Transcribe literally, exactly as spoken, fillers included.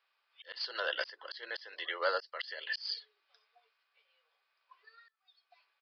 Es una de las ecuaciones en derivadas parciales.